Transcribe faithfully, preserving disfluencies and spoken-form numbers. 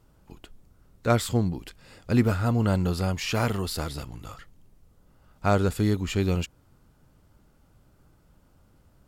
بود. درس خون بود ولی به همون اندازه هم شر و سرزبوندار. هر دفعه یه گوشه دانش